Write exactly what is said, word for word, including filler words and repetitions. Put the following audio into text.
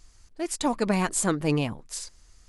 Let's talk about something else.